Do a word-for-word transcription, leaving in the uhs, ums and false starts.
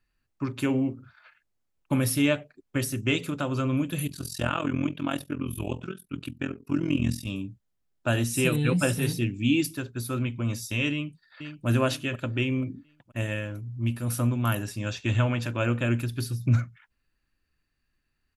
porque eu comecei a perceber que eu estava usando muito rede social e muito mais pelos outros do que pelo, por mim, assim. Parecer, eu Sim, parecer sim. ser visto, as pessoas me conhecerem, mas eu acho que acabei é, me cansando mais, assim. Eu acho que realmente agora eu quero que as pessoas